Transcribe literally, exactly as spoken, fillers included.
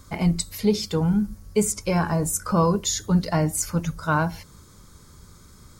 Entpflichtung ist er als Coach und als Fotograf